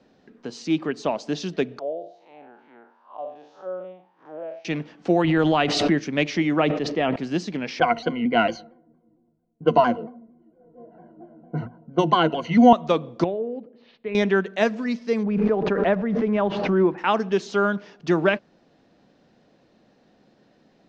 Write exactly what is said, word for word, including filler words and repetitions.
The secret sauce. This is the gold for your life spiritually. Make sure you write this down because this is going to shock some of you guys. The Bible. The Bible. If you want the gold standard, everything we filter everything else through of how to discern direct